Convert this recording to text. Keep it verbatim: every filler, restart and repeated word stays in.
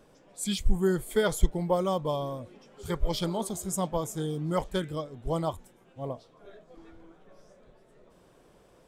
Si je pouvais faire ce combat-là, bah, très prochainement, ça serait sympa. C'est Mörtel Groenhart. Voilà.